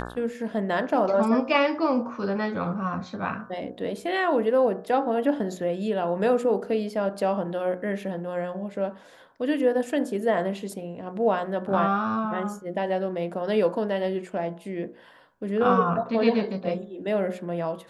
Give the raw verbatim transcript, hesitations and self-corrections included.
就是很难找到像。同甘共苦的那种哈，是吧？对对，现在我觉得我交朋友就很随意了，我没有说我刻意要交很多人认识很多人，我说我就觉得顺其自然的事情啊，不玩的不玩没关啊系，大家都没空，那有空大家就出来聚，我觉得我交啊，对对朋友就很对对对。随意，没有什么要求。